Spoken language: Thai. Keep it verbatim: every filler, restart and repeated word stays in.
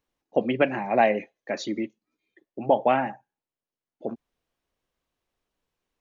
ผมมีปัญหาอะไรกับชีวิต ผมบอกว่า ผม